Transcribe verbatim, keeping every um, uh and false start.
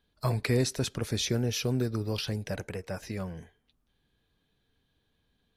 Aunque estas profesiones son de dudosa interpretación.